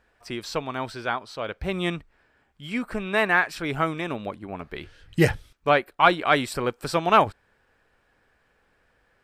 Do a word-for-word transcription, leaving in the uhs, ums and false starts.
of someone else's outside opinion, you can then actually hone in on what you want to be. Yeah. Like, I, I used to live for someone else.